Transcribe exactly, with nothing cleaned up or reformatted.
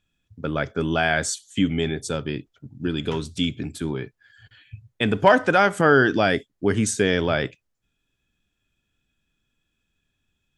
but like the last few minutes of it really goes deep into it. And the part that I've heard, like where he's saying like,